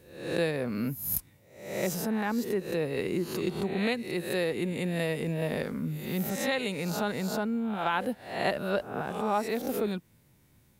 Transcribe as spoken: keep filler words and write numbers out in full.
øh, altså sådan nærmest et, et, et dokument, et, en, en, en, en fortælling, en sådan, en sådan var det. Du har også efterfølgende